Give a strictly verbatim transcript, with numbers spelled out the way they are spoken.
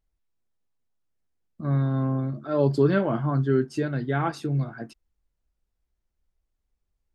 嗯，哎，我昨天晚上就是煎了鸭胸啊，还挺